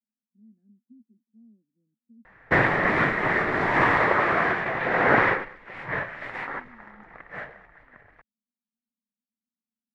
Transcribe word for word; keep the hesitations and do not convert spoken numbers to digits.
Men uncouthly clothed in shaky